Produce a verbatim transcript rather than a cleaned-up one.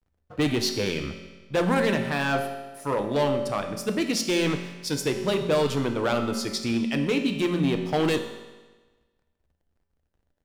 biggest game that we're going to have for a long time. It's the biggest game since they played Belgium in the round of sixteen, and maybe given the opponent